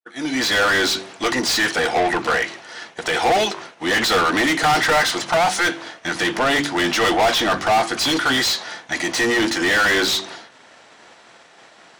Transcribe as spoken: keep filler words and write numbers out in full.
into these areas looking to see if they hold or break. If they hold, we exit our remaining contracts with profit, and if they break, we enjoy watching our profits increase and continue into the areas